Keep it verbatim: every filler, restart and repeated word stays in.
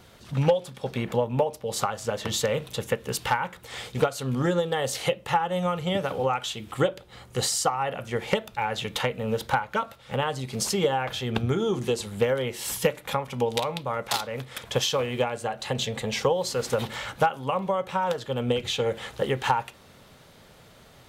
multiple people of multiple sizes, I should say, to fit this pack. You've got some really nice hip padding on here that will actually grip the side of your hip as you're tightening this pack up. And as you can see, I actually moved this very thick, comfortable lumbar padding to show you guys that tension control system. That lumbar pad is going to make sure that your pack